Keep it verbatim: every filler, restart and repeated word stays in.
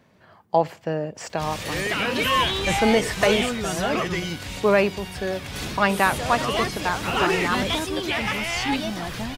of the star planet. And from this phase curve, we're able to find out quite a bit about the dynamics.